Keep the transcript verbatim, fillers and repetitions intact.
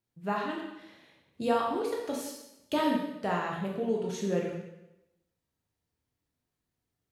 vähän. Ja muistettaisiin käyttää ne kulutushyödykkeet